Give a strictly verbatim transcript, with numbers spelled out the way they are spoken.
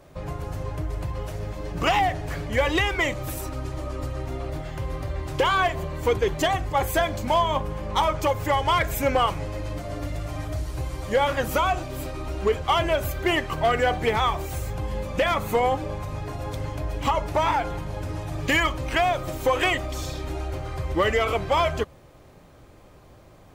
Break your limits. Dive for the ten percent more out of your maximum. Your results will always speak on your behalf. Therefore, how bad do you crave for it when you're about to